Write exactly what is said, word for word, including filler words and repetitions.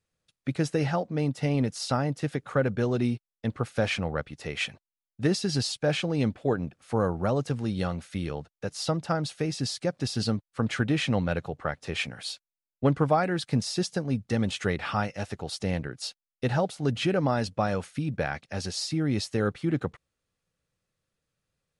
because they help maintain its scientific credibility and professional reputation. This is especially important for a relatively young field that sometimes faces skepticism from traditional medical practitioners. When providers consistently demonstrate high ethical standards, it helps legitimize biofeedback as a serious therapeutic approach.